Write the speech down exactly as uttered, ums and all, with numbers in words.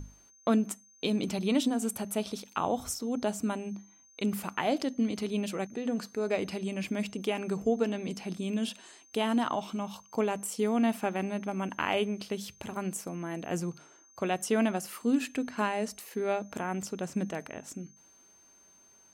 Und im Italienischen ist es tatsächlich auch so, dass man in veraltetem Italienisch oder Bildungsbürger-Italienisch, möchte gern gehobenem Italienisch, gerne auch noch Colazione verwendet, wenn man eigentlich Pranzo meint. Also Colazione, was Frühstück heißt, für Pranzo das Mittagessen.